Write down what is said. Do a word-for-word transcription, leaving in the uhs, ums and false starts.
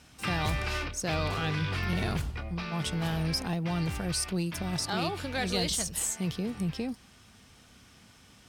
fell. So I'm, you know, I'm watching those. I won the first week last oh, week. Oh, congratulations. Against, thank you. Thank you.